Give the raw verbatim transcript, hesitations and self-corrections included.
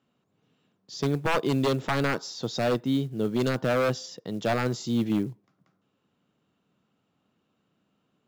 Singapore Indian Fine Arts Society, Novena Terrace and Jalan Seaview